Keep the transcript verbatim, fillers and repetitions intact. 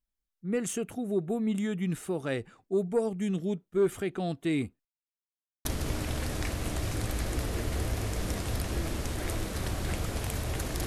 Mais elle se trouve au beau milieu d'une forêt, au bord d'une route peu fréquentée.